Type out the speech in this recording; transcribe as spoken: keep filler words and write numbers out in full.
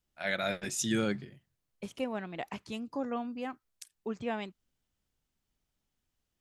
agradecido de que... Es que, bueno, mira, aquí en Colombia, últimamente